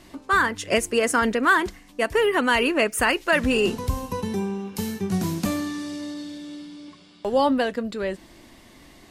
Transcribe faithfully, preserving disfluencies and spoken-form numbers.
पाँच S B S on demand या फिर हमारी वेबसाइट पर भी। Warm welcome to